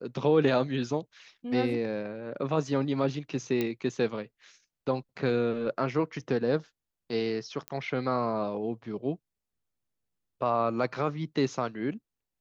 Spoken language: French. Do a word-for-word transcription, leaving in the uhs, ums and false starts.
drôle et amusant, mais Vas-y. euh, vas-y, on imagine que c'est que c'est vrai. Donc, euh, un jour, tu te lèves et sur ton chemin au bureau, bah, la gravité s'annule